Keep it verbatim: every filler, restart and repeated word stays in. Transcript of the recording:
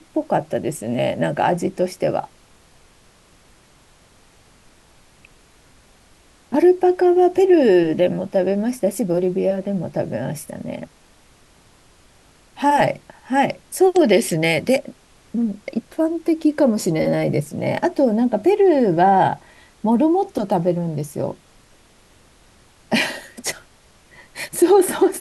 ぽかったですね。なんか味としては。アルパカはペルーでも食べましたし、ボリビアでも食べましたね。はい、はい、そうですね。で、うん、一般的かもしれないですね。あと、なんかペルーはモルモット食べるんですよ。ちょそうそう